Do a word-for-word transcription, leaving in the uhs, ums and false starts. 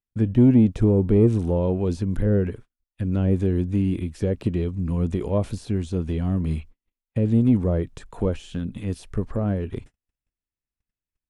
The duty to obey the law was imperative, and neither the executive nor the officers of the army had any right to question its propriety.